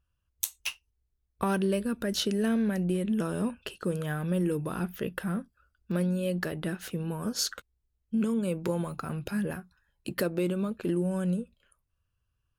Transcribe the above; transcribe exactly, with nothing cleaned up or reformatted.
Ot lega pa cilam madit loyo ki kunyago me lobo Africa manyinge Gaddafi Mosque nongo i boma Kampala i kabedo ma kilwongo ni